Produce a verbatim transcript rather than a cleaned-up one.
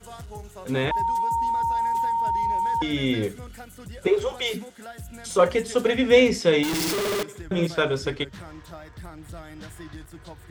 né? E tem zumbi, só que é de sobrevivência e sabe essa aqui.